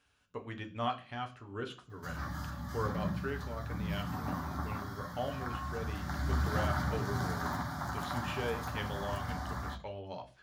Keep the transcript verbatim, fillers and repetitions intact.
but we did not have to risk the raft for about three o'clock in the afternoon when we were almost ready to put the raft overboard. The Suchet came along and took us all off.